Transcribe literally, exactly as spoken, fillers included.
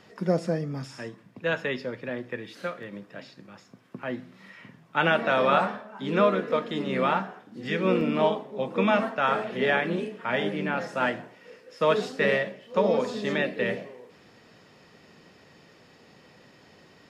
くださいます。はい、では聖書を開いている人を読みいたします。はい、あなたは祈るときには自分の奥まった部屋に入りなさい。そして戸を閉めて